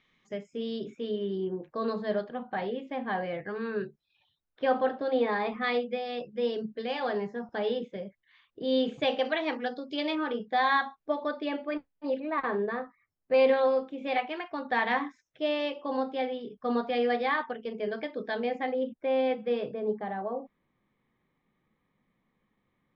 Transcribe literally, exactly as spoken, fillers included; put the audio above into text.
sé si, si conocer otros países, a ver mm, qué oportunidades hay de, de empleo en esos países. Y sé que, por ejemplo, tú tienes ahorita poco tiempo en Irlanda, pero quisiera que me contaras que, cómo te ha, di- cómo te ha ido allá, porque entiendo que tú también saliste de, de Nicaragua.